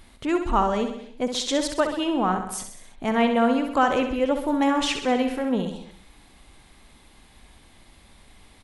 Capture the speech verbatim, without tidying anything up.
Do, Polly. It's just what he wants, and I know you've got a beautiful mash ready for me.